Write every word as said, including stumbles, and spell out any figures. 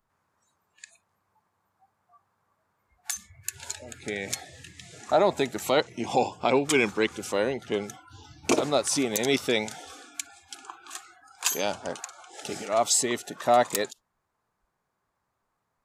Okay. I don't think the fire... Oh, I hope we didn't break the firing pin. I'm not seeing anything. Yeah, I take it off safe to cock it.